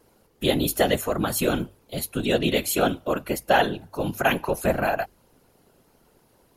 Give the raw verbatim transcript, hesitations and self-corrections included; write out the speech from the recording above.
Pianista de formación, estudió dirección orquestal con Franco Ferrara.